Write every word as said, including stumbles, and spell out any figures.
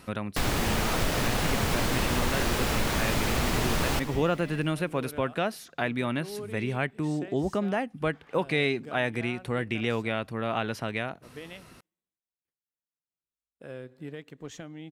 मेरे को हो रहा था इतने दिनों से for this podcast, I will be honest, very hard to overcome that, but okay I agree, थोड़ा डिले हो गया, थोड़ा आलस आ गया.